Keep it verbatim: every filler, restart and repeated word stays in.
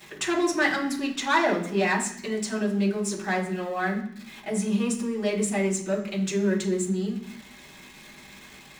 "What troubles my own sweet child?" he asked, in a tone of mingled surprise and alarm, as he hastily laid aside his book and drew her to his knee.